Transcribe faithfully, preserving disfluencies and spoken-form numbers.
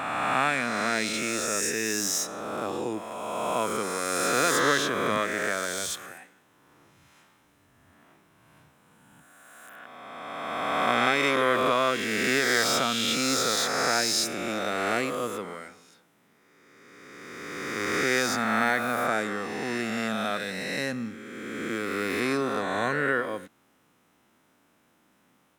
Ah, Jesus. Oh, oh, let's worship God together. Let's pray. Almighty Lord God, you give your Son Jesus Christ to be the light of the world. Praise and magnify your holy name, that in him you reveal the wonder of